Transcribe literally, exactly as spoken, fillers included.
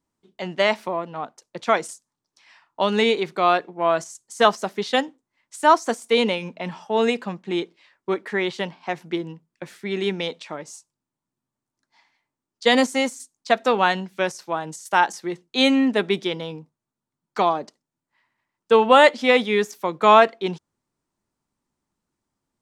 and therefore not a choice. Only if God was self-sufficient, self-sustaining, and wholly complete would creation have been a freely made choice. Genesis chapter one, verse one starts with, "In the beginning, God." The word here used for God in